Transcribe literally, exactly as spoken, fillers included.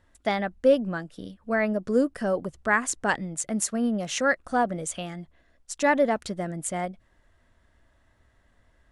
Then a big monkey, wearing a blue coat with brass buttons and swinging a short club in his hand, strutted up to them and said,